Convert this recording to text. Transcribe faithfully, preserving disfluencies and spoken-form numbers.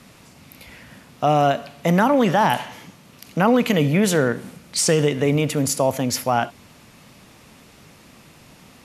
Uh, and not only that, not only can a user say that they need to install things flat,